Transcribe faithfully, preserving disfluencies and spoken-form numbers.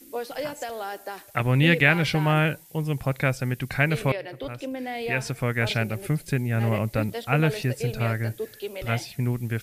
Abonniere gerne schon mal unseren Podcast, damit du keine Folge verpasst. Die erste Folge erscheint am fünfzehnten Januar und dann alle vierzehn Tage, dreißig Minuten. Wir